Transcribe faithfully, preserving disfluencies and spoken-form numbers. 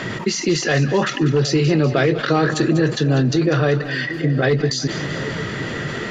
Dies ist ein oft übersehener Beitrag zur internationalen Sicherheit im weitesten Sinne.